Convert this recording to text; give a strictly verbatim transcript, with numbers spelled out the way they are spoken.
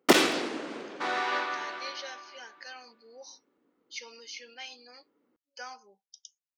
On a déjà fait un calembour sur Monsieur Magnon d'Invaux.